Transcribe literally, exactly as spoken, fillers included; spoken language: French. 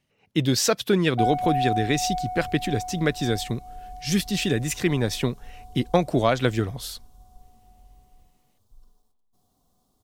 et de s'abstenir de reproduire des récits qui perpétuent la stigmatisation, justifient la discrimination et encouragent la violence.